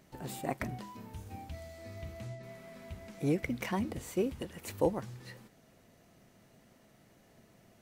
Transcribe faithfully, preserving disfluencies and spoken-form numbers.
a second. You can kind of see that it's forked.